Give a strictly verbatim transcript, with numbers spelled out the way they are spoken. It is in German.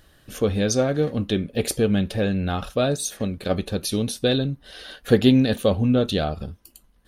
Vorhersage und dem experimentellen Nachweis von Gravitationswellen vergingen etwa hundert Jahre.